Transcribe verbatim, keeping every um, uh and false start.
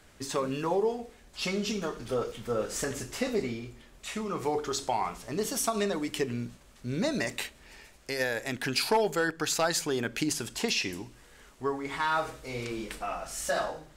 So nodal, changing the, the, the sensitivity to an evoked response. And this is something that we can mimic uh, and control very precisely in a piece of tissue where we have a uh, cell